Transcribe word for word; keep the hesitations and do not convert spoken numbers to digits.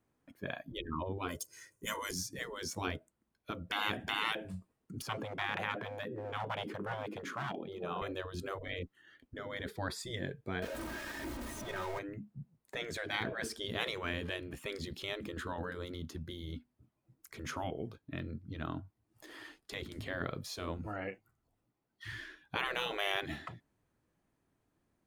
like that, you know, like it was, it was like a bad, bad, something bad happened that nobody could really control, you know, and there was no way, no way to foresee it. But, you know, when things are that risky anyway, then the things you can control really need to be controlled and, you know, taken care of. So, right. I don't know, man.